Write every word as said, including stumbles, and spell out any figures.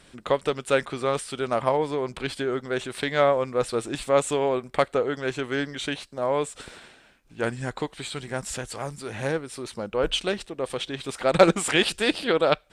kommt er mit seinen Cousins zu dir nach Hause und bricht dir irgendwelche Finger und was weiß ich was so und packt da irgendwelche wilden Geschichten aus. Janina guckt mich so die ganze Zeit so an, so, hä, wieso ist mein Deutsch schlecht oder verstehe ich das gerade alles richtig? Oder?